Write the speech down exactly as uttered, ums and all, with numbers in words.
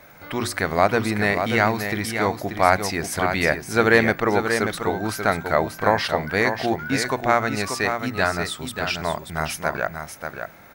turske vladavine i austrijske okupacije Srbije. Za vreme Prvog srpskog ustanka u prošlom veku iskopavanje se i danas uspešno nastavlja.